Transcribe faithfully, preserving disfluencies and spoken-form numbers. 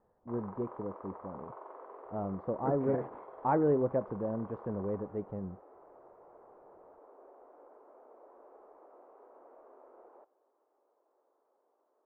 ridiculously funny. Um, so I really, I really look up to them just in the way that they can.